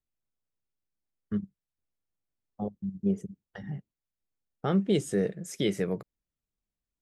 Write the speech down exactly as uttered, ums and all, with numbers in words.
うん。ワンピース。はいはい。ワンピース好きですよ、僕。